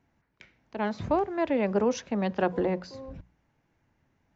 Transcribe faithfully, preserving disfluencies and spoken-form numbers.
трансформеры игрушки метроплекс